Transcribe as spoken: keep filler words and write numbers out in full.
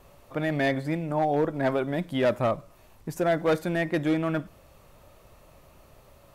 अपने magazine no और never में किया था। इस तरह क्वेश्चन है कि जो इन्होंने